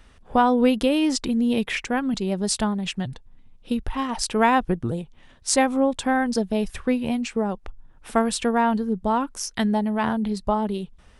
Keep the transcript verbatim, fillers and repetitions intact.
While we gazed in the extremity of astonishment, he passed rapidly several turns of a three-inch rope, first around the box and then around his body,